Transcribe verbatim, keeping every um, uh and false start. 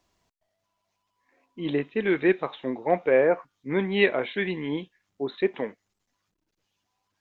Il est élevé par son grand-père, meunier à Chevigny, au Seyton.